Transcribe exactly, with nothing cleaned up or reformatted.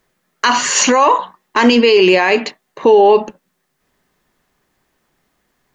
Athro anifeiliaid pob